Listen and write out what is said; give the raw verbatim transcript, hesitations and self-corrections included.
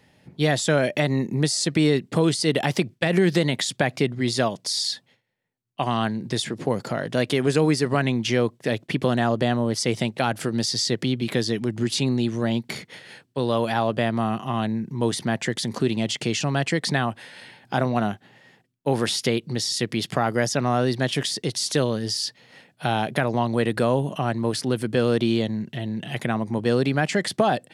Yeah. So, and Mississippi posted, I think, better than expected results on this report card. Like, it was always a running joke. Like, people in Alabama would say, thank God for Mississippi, because it would routinely rank below Alabama on most metrics, including educational metrics. Now, I don't want to overstate Mississippi's progress on a lot of these metrics. It still is uh, got a long way to go on most livability and, and economic mobility metrics, but